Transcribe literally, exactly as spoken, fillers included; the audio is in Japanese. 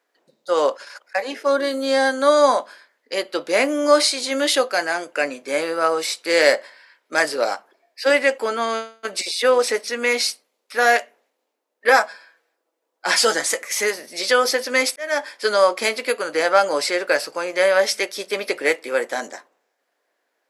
えっと、カリフォルニアの、えっと、弁護士事務所かなんかに電話をして、まずは。それでこの事情を説明したら、あ、そうだ、せせ事情を説明したら、その検事局の電話番号を教えるからそこに電話して聞いてみてくれって言われたんだ。